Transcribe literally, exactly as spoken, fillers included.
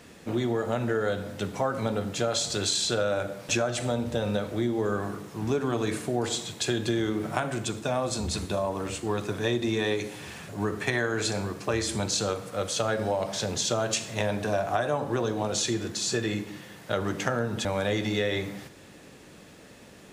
We were under a Department of Justice uh, judgment, and that we were literally forced to do hundreds of thousands of dollars worth of A D A repairs and replacements of, of sidewalks and such. And uh, I don't really want to see the city uh, return to an A D A